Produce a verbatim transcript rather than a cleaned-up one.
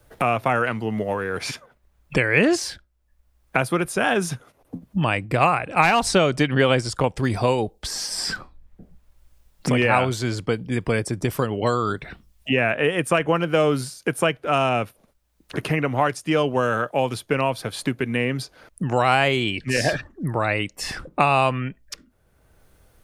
uh, Fire Emblem Warriors. There is? That's what it says. My God. I also didn't realize it's called Three Hopes. It's like yeah. houses, but but it's a different word. Yeah, it's like one of those, it's like uh, the Kingdom Hearts deal where all the spinoffs have stupid names. Right. Yeah. Right. Um,